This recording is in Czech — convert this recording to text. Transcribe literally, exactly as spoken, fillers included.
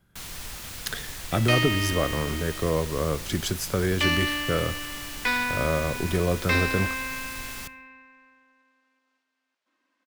A byla to výzva, no, jako při představě, že bych udělal tenhle ten